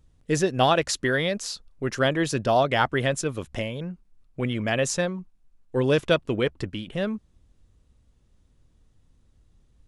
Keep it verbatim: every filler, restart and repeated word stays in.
Is it not experience which renders a dog apprehensive of pain when you menace him or lift up the whip to beat him?